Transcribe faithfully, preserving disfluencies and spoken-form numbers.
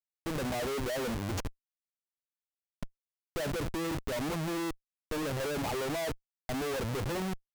da maare waagan dadkeed waa muhiim in la helo macluumaad ama warbixin